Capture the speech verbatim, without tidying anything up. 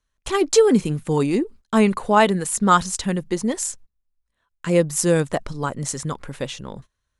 "Can I do anything for you?" I inquired in the smartest tone of business. I observed that politeness is not professional.